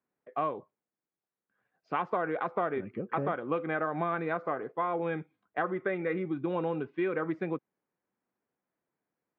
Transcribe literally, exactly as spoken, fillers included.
oh. So I started, I started, like, okay. I started looking at Armani. I started following everything that he was doing on the field every single